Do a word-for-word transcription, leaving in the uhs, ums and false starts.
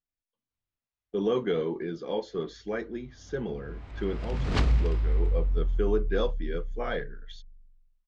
The logo is also slightly similar to an alternate logo of the Philadelphia Flyers.